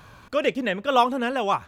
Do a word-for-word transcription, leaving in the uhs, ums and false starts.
ก็เด็กที่ไหนมันก็ร้องเท่านั้นแหละว่ะ